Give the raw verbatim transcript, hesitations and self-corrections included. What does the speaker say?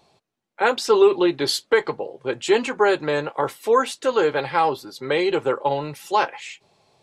Absolutely despicable that gingerbread men are forced to live in houses made of their own flesh.